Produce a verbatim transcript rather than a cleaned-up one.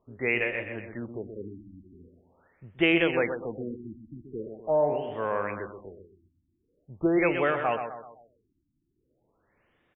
data and Hadoop implementation, data lakes are being computed all over our industry, data warehouse